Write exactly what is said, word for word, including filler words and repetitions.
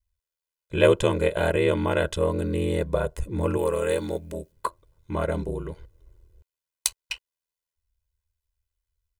Lew tonge ariyo maratong' nie bath moluorore mobuk marambulu.